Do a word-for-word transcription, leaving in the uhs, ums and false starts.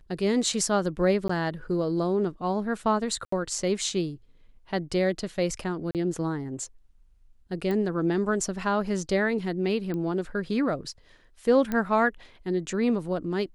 Again she saw the brave lad who, alone of all her father's court save she, had dared to face Count William's lions. Again the remembrance of how his daring had made him one of her heroes filled her heart, and a dream of what might